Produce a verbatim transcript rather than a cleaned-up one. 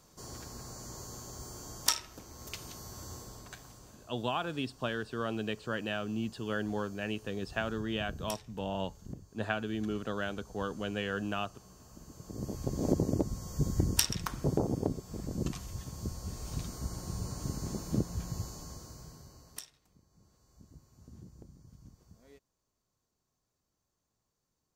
A lot of these players who are on the Knicks right now need to learn more than anything is how to react off the ball and how to be moving around the court when they are not the